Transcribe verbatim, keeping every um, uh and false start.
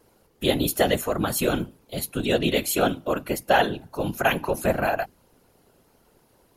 Pianista de formación, estudió dirección orquestal con Franco Ferrara.